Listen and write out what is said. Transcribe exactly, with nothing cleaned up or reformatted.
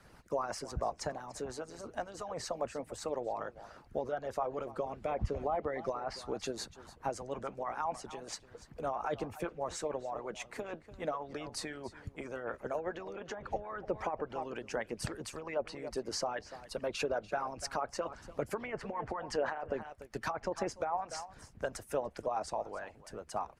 glass is about ten ounces, and there's only so much room for soda water. Well, then if I would have gone back to the library glass, which is has a little bit more ounceages, you know, I can fit more soda water, which could, you know, lead to either an over-diluted drink or the proper diluted drink. It's it's really up to you to decide to make sure that balanced cocktail. But for me, it's more important to have the, the cocktail taste balanced than to fill up the glass all the way to the top.